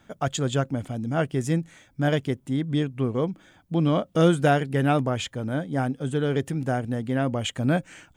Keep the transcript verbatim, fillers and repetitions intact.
açılacak mı efendim? Herkesin merak ettiği bir durum. Bunu Özder Genel Başkanı, yani Özel Öğretim Derneği Genel Başkanı